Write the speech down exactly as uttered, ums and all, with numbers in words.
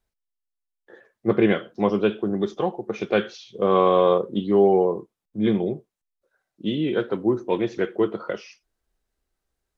Например, можно взять какую-нибудь строку, посчитать э, ее длину, и это будет вполне себе какой-то хэш.